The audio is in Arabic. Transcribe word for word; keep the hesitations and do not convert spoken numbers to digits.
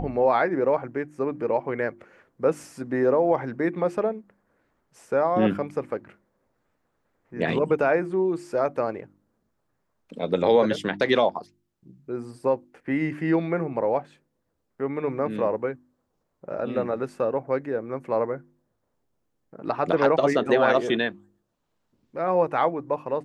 هو عادي بيروح البيت، الظابط بيروح وينام، بس بيروح البيت مثلا الساعة امم. خمسة الفجر، يعني الظابط عايزه الساعة تمانية. ده اللي هو فاهم؟ مش محتاج يروح اصلا. بالظبط. في في يوم منهم مروحش، في يوم منهم نام في امم. العربية، قال لي أنا امم. لسه هروح وأجي، قام نام في العربية لحد ده ما حتى يروح اصلا وي... تلاقيه ما هو يعرفش ي- ينام. بقى هو اتعود بقى خلاص.